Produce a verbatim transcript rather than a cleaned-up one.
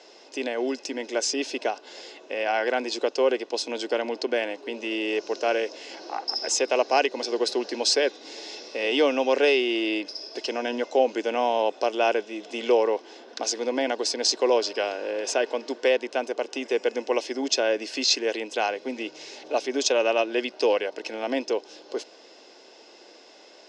È ultima in classifica, eh, ha grandi giocatori che possono giocare molto bene, quindi portare a set alla pari come è stato questo ultimo set. Eh, io non vorrei, perché non è il mio compito, no, parlare di, di loro, ma secondo me è una questione psicologica. Eh, sai, quando tu perdi tante partite, perdi un po' la fiducia, è difficile rientrare, quindi la fiducia la dà le vittorie, perché in allenamento puoi